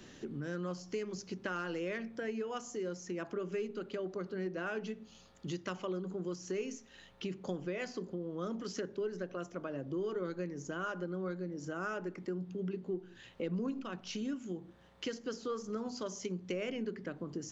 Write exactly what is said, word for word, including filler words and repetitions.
Né? Nós temos que estar alerta e eu assim, assim, aproveito aqui a oportunidade de estar falando com vocês que conversam com amplos setores da classe trabalhadora, organizada, não organizada, que tem um público é, muito ativo, que as pessoas não só se interem do que está acontecendo,